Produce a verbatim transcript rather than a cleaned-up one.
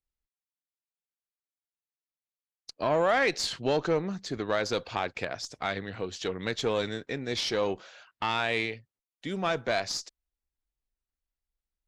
All right, welcome to the Rise Up Podcast. I am your host, Jonah Mitchell, and in, in this show, I do my best